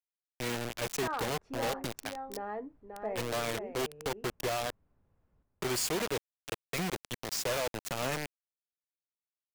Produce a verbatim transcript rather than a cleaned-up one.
And I say don't multitask. In my old corporate job, it was sort of a thing that people said all the time.